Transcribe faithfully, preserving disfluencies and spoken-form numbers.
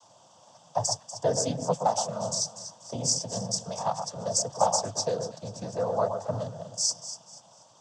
As busy professionals, these students may have to miss a class or two due to their work commitments.